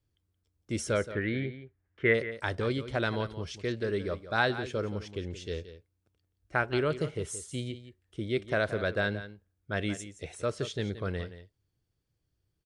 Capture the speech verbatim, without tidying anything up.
دیسارتری که ادای کلمات مشکل داره یا بل دچار مشکل میشه. تغییرات حسی که یک طرف بدن مریض احساسش نمیکنه.